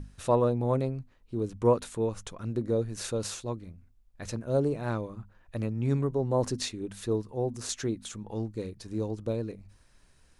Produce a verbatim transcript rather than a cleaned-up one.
The following morning he was brought forth to undergo his first flogging. At an early hour an innumerable multitude filled all the streets from Aldgate to the Old Bailey.